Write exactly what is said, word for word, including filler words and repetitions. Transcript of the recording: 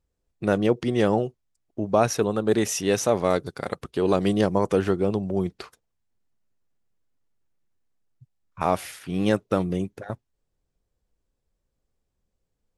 Na minha opinião, o Barcelona merecia essa vaga, cara, porque o Lamine Yamal tá jogando muito. Rafinha também tá.